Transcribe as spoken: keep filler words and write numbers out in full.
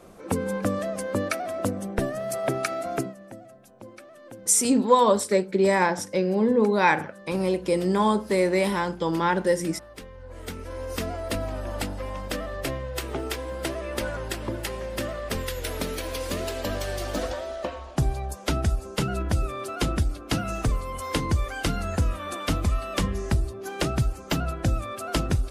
Si vos te criás en un lugar en el que no te dejan tomar decisiones,